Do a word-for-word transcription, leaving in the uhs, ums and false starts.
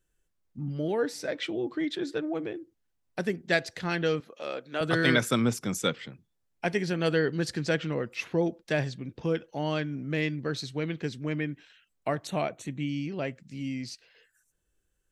more sexual creatures than women. I think that's kind of another. I think that's a misconception. I think it's another misconception or a trope that has been put on men versus women, because women are taught to be like these